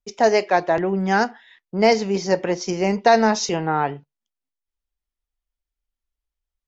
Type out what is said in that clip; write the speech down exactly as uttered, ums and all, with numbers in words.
Socialista de Catalunya n'és vicepresidenta nacional.